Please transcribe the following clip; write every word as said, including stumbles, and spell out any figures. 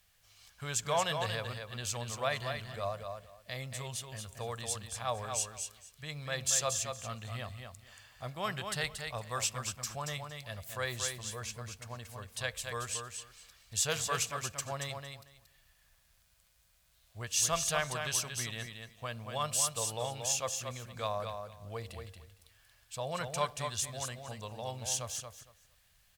who has gone into heaven and is on the right hand of God, angels and authorities and powers being made subject unto him. I'm going to take uh, verse number twenty and a phrase from verse number twenty for a text verse. It says, verse number twenty, which sometime were disobedient when once the long suffering of God waited. So I want to talk to you this morning on the long suffering.